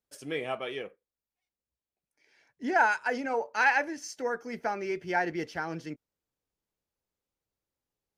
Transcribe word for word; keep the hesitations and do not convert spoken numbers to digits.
to me. How about you? Yeah, you know, I, I've historically found the A P I to be a challenging